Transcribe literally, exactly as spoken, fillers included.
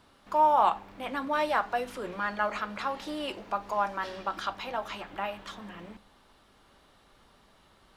ก็แนะนำว่าอย่าไปฝืนมันเราทำเท่าที่อุปกรณ์มันบังคับให้เราขยับได้เท่านั้น